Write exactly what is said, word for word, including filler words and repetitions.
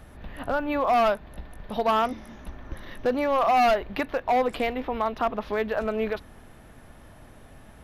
and then you uh hold on. Then you uh get the all the candy from on top of the fridge, and then you get